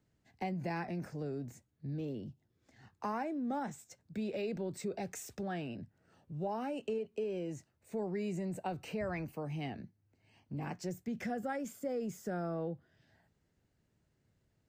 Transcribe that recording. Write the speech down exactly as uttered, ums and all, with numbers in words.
And that includes me. I must be able to explain why it is for reasons of caring for him. Not just because I say so,